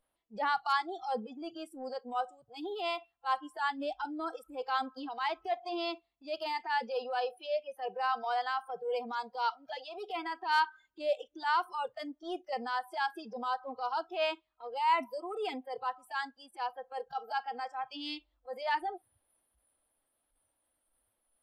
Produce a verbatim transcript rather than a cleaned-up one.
जहां पानी और बिजली की सहूलत मौजूद नहीं है, पाकिस्तान में अमन और इस्तेहकाम की हमायत करते हैं। ये कहना था जे यू आई फेयर के सरबराह मौलाना फजलुर रहमान का। उनका ये भी कहना था कि इख्तिलाफ और तनकीद करना सियासी जमातों का हक है। गैर जरूरी अंसर पाकिस्तान की सियासत पर कब्जा करना चाहते हैं। वज़ीर आज़म